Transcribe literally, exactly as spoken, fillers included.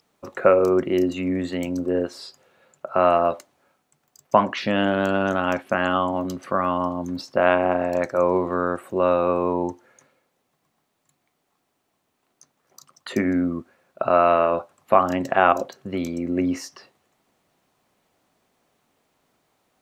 code is using this uh, function I found from Stack Overflow to uh, find out the least